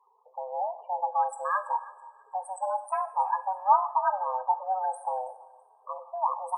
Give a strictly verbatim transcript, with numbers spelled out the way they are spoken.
Okay, hear the voice Maza. This is an example of the raw audio that you will receive, and here is